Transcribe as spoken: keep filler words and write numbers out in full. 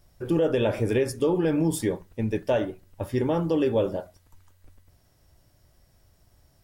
Lectura del ajedrez doble Mucio en detalle, afirmando la igualdad.